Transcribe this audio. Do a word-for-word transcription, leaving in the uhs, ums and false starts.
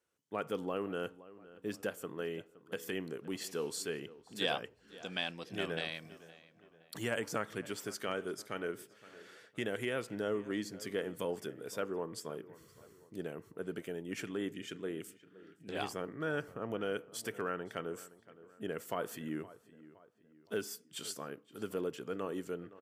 like the loner is definitely a theme that we still see today. Yeah, the man with no you know? name. Yeah, exactly. Just this guy that's kind of, you know, he has no reason to get involved in this. Everyone's like, you know, at the beginning, you should leave, you should leave. And yeah. he's like, nah, I'm going to stick around and kind of, you know, fight for you as just like the villager. They're not even